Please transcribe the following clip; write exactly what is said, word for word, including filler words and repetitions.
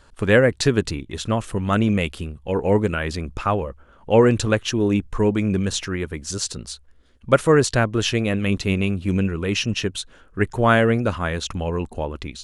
for their activity is not for money-making or organizing power or intellectually probing the mystery of existence, but for establishing and maintaining human relationships requiring the highest moral qualities.